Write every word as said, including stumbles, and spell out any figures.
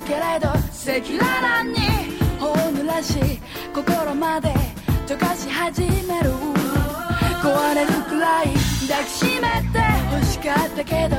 けれど赤裸々に頬濡らし心まで溶かし始める壊れるくらい抱きしめて欲しかったけど